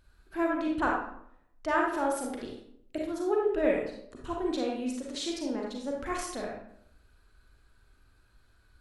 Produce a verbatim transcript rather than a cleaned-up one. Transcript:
Probably Pup. Down fell somebody. It was a wooden bird, the Popinjay used at the shooting matches at Presto.